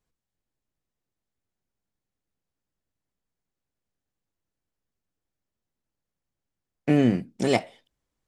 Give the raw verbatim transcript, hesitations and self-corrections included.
อืมนั่นแหละ